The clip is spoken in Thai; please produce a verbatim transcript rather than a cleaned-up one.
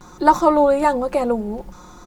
แล้วเขารู้หรือยังว่าแกรู้